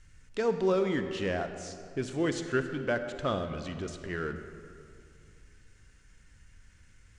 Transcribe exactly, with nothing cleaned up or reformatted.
Go blow your jets. His voice drifted back to Tom as he disappeared.